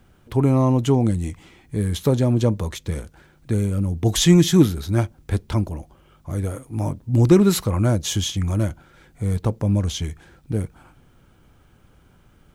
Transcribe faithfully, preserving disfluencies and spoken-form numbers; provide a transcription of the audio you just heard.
トレーナーの上下に、えー、スタジアムジャンパー着て、であのボクシングシューズですね、ぺったんこの間、まあ、モデルですからね出身がね、えー、タッパーもあるしで